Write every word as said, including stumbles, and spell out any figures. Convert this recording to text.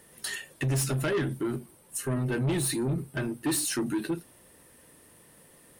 It is available from the museum and distributed